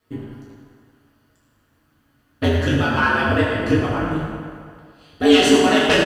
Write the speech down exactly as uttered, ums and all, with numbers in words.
เป็นขึ้นมาบ้านแล้วไม่ได้เป็นขึ้นมาบ้านนี้พระเยซูไม่ได้เป็น